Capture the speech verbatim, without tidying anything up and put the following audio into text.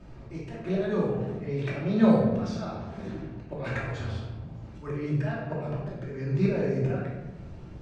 Está claro, el camino pasa por las causas, por evitar, por la parte preventiva de evitar